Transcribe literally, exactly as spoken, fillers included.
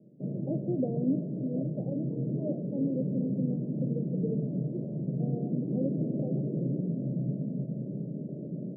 Oke banget sih, soalnya kan kalau kamu destinasi yang sebelum-sebelumnya, mmm, alutsista ya?